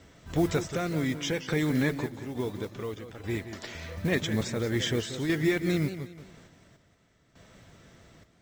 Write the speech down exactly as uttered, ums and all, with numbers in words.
puta stanu i čekaju nekog drugog da prođe prvi. Nećemo sada više o sujevjernim.